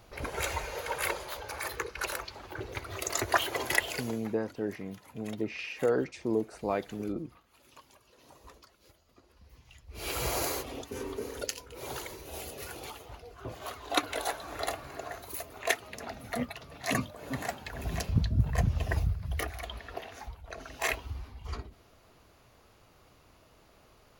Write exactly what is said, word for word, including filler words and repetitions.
Clean detergent, and the shirt looks like new.